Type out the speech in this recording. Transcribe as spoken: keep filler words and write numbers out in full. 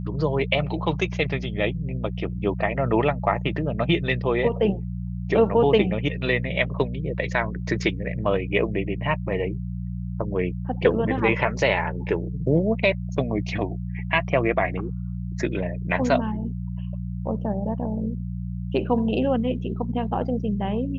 Đúng rồi, em cũng không thích xem chương trình đấy, nhưng mà kiểu nhiều cái nó lố lăng quá thì tức là nó hiện lên thôi ấy. Vô tình. Kiểu Ừ, nó vô vô tình tình. nó hiện lên ấy, em không nghĩ là tại sao chương trình nó lại mời cái ông đấy đến hát bài đấy, xong rồi Thật sự kiểu luôn bên á hả? dưới khán giả kiểu hú hét, xong rồi kiểu hát theo cái bài đấy, thực sự là đáng Ôi sợ. mà, ôi trời đất ơi, chị không nghĩ luôn đấy, chị không theo dõi chương trình đấy.